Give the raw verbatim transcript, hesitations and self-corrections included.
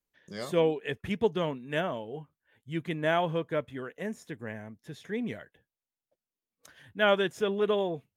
Yeah. So if people don't know, you can now hook up your Instagram to StreamYard. Now that's a little